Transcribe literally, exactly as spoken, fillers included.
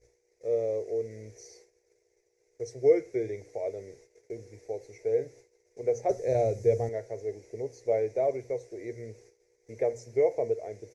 äh, und das Worldbuilding vor allem irgendwie vorzustellen. Und das hat er, der Mangaka, sehr gut genutzt, weil dadurch, dass du eben die ganzen Dörfer mit einbeziehst,